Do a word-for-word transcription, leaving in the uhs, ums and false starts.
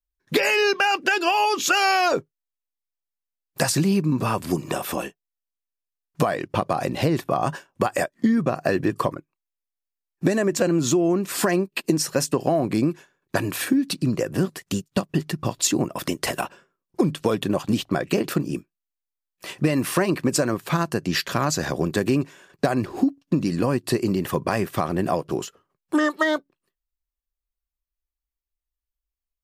Gilbert der Große! Das Leben war wundervoll. Weil Papa ein Held war, war er überall willkommen. Wenn er mit seinem Sohn Frank ins Restaurant ging, dann füllte ihm der Wirt die doppelte Portion auf den Teller und wollte noch nicht mal Geld von ihm. Wenn Frank mit seinem Vater die Straße herunterging, dann hupten die Leute in den vorbeifahrenden Autos.